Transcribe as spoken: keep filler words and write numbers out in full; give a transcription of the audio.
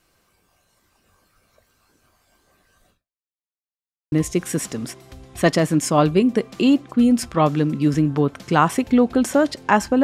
systems, such as in solving the eight queens problem using both classic local search as well